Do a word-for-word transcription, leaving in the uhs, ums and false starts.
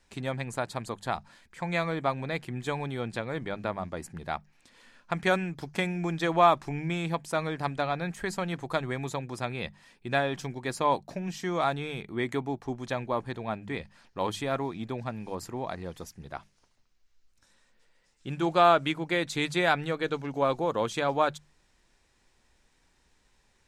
기념 행사 참석차 평양을 방문해 김정은 위원장을 면담한 바 있습니다. 한편 북핵 문제와 북미 협상을 담당하는 최선희 북한 외무성 부상이 이날 중국에서 콩슈 안위 외교부 부부장과 회동한 뒤 러시아로 이동한 것으로 알려졌습니다. 인도가 미국의 제재 압력에도 불구하고 러시아와